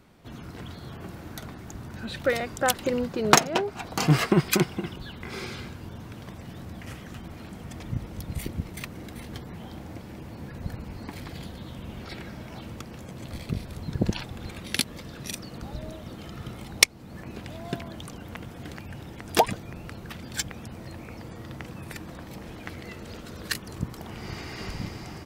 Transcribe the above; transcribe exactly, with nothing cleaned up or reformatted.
Acho que foi que tá firme meio.